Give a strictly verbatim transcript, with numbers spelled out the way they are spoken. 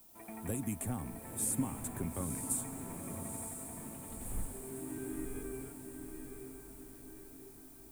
They become smart components.